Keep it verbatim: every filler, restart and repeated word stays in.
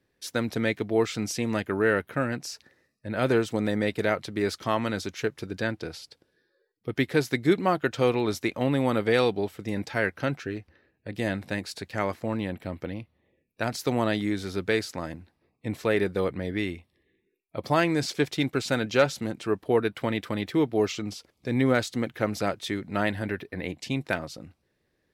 them to make abortion seem like a rare occurrence, and others when they make it out to be as common as a trip to the dentist. But because the Guttmacher total is the only one available for the entire country, again thanks to California and Company, that's the one I use as a baseline, inflated though it may be. Applying this fifteen percent adjustment to reported twenty twenty-two abortions, the new estimate comes out to nine hundred eighteen thousand.